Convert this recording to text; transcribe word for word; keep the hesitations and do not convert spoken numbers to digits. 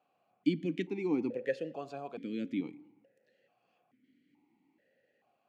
¿Y por qué te digo esto? Porque es un consejo que te doy a ti hoy.